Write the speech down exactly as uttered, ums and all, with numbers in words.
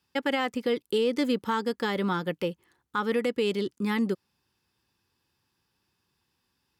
നിരപരാധികൾ ഏതു വിഭാഗക്കാരുമാകട്ടെ, അവരുടെ പേരിൽ ഞാൻ ദുഃഖിക്കുന്നു.